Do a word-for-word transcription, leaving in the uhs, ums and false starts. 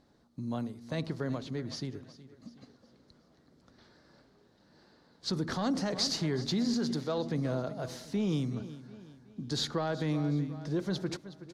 money. Thank you very much. You may be seated. So the context here, Jesus is developing a, a theme describing the difference between